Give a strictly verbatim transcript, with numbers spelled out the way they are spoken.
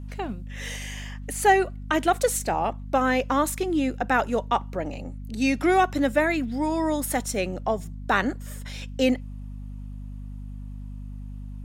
Come. So I'd love to start by asking you about your upbringing. You grew up in a very rural setting of Banff in